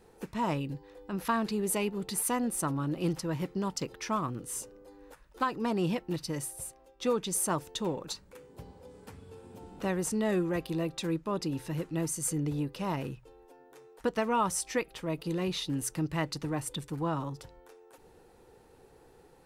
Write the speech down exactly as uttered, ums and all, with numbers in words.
the pain and found he was able to send someone into a hypnotic trance. Like many hypnotists, George is self-taught. There is no regulatory body for hypnosis in the U K, but there are strict regulations compared to the rest of the world.